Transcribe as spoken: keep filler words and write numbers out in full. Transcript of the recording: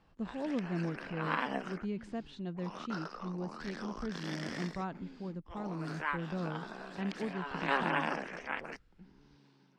The whole of them were killed, with the exception of their chief, who was taken prisoner and brought before the Parliament of Bordeaux and ordered to be hanged.